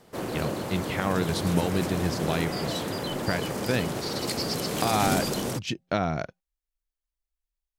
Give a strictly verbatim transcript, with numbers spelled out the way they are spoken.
you know, encounter this moment in his life, this tragic thing. Uh, uh,